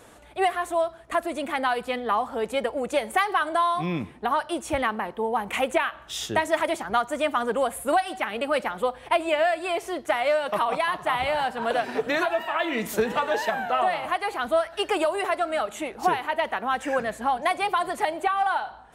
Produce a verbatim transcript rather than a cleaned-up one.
因为他说他最近看到一间劳合街的物件，三房的哦，嗯，然后一千两百多万开价，是，但是他就想到这间房子如果十位一讲，一定会讲说，哎呀，夜市宅啊，烤鸭宅啊什么的，连他的发语词他都想到，对，他就想说一个犹豫他就没有去，后来他再打电话去问的时候，那间房子成交了。